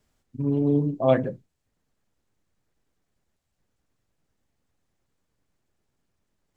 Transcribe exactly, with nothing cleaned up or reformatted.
हम्म, और